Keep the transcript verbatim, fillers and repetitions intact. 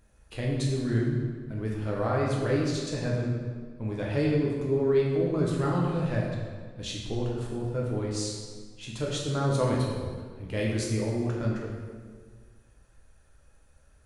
came to the room, and with her eyes raised to heaven, and with a halo of glory almost round her head, as she poured forth her voice, she touched the mousometer and gave us the old hundred.